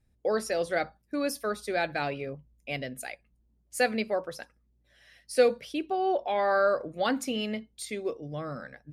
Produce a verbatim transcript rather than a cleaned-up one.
or sales rep who is first to add value and insight. seventy-four percent. So people are wanting to learn.